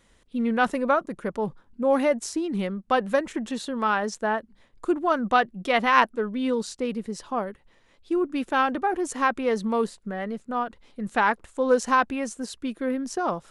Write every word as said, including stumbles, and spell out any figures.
He knew nothing about the cripple, nor had seen him, but ventured to surmise that, could one but get at the real state of his heart, he would be found about as happy as most men, if not, in fact, full as happy as the speaker himself.